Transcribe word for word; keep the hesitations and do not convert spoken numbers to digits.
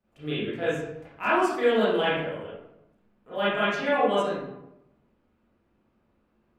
to me, because I was feeling like, like my channel wasn't